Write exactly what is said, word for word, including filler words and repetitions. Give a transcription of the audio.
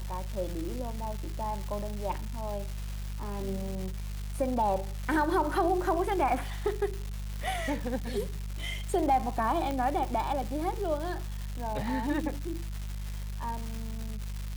Tại thì Bỉ Lomo chỉ cho em cô đơn giản thôi. À, xinh đẹp. À không không không không có xinh đẹp. Xinh đẹp một cái em nói đẹp đẽ là chỉ hết luôn á. Rồi à, um,